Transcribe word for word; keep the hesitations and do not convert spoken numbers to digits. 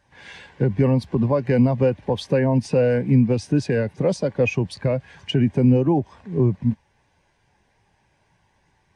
biorąc pod uwagę nawet powstające inwestycje jak Trasa Kaszubska, czyli ten ruch